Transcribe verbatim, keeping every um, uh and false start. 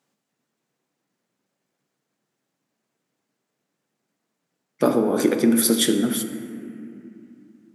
لا هو أكيد أكيد ما فسدش لنفسه.